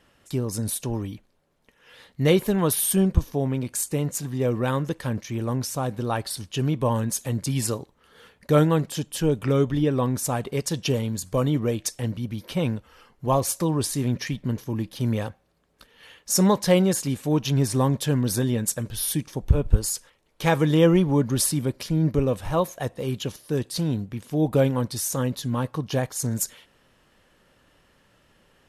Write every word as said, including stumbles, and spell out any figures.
skills and story. Nathan was soon performing extensively around the country alongside the likes of Jimmy Barnes and Diesel, going on to tour globally alongside Etta James, Bonnie Raitt and B B King, while still receiving treatment for leukemia. Simultaneously forging his long-term resilience and pursuit for purpose, Cavalieri would receive a clean bill of health at the age of thirteen before going on to sign to Michael Jackson's